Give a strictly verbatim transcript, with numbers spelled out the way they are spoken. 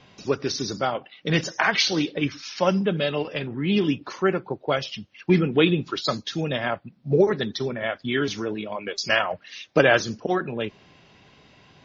what this is about. And it's actually a fundamental and really critical question. We've been waiting for some two and a half, more than two and a half years really on this now. But as importantly,